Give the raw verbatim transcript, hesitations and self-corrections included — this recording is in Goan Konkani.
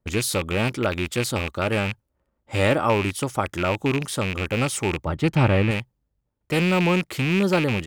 म्हज्या सगळ्यांत लागींच्या सहकाऱ्यान हेर आवडीचो फाटलाव करूंक संघटना सोडपाचें थारायलें तेन्ना मन खिन्न जालें म्हजें.